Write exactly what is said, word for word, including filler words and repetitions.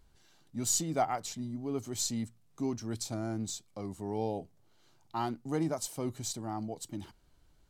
you'll see that actually you will have received good returns overall. And really that's focused around what's been